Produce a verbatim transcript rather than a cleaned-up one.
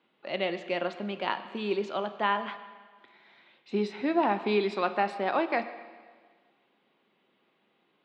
edelliskerrasta, mikä fiilis olla täällä? Siis hyvä fiilis olla tässä ja oikein